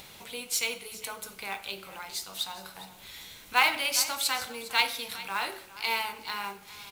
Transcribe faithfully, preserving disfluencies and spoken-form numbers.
Complete C drie Total Care Ecolite stofzuiger. Wij hebben deze stofzuiger nu een tijdje in gebruik en uh,